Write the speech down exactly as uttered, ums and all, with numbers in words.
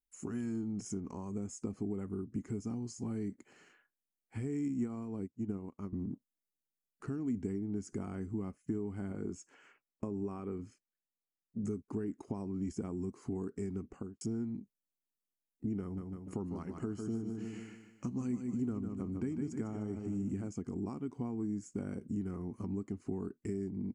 friends and all that stuff or whatever, because I was like, hey, y'all, like, you know, I'm currently dating this guy who I feel has a lot of the great qualities that I look for in a person, you know, for, for my, my person. person. I'm like, I'm like, you know, I'm, I'm dating this guy. guy. He has like a lot of qualities that, you know, I'm looking for in